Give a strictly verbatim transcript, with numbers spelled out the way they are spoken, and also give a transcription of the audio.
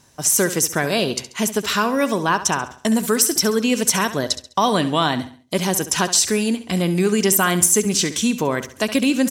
A Surface Pro eight has the power of a laptop and the versatility of a tablet, all in one. It has a touchscreen and a newly designed signature keyboard that could even